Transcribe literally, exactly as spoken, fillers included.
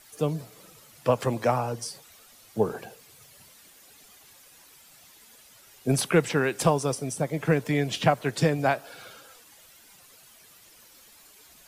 wisdom, but from God's word. In Scripture, it tells us in Second Corinthians chapter ten that